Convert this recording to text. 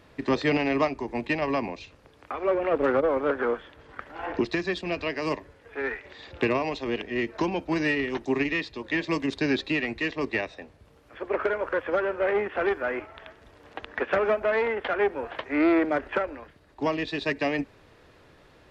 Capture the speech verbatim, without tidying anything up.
Situación en el banco. ¿Con quién hablamos? Hablo con un atracador de ellos. ¿Usted es un atracador? Sí. Pero vamos a ver, eh, ¿cómo puede ocurrir esto? ¿Qué es lo que ustedes quieren? ¿Qué es lo que hacen? Nosotros queremos que se vayan de ahí y salir de ahí. Que salgan de ahí y salimos y marcharnos. ¿Cuál es exactamente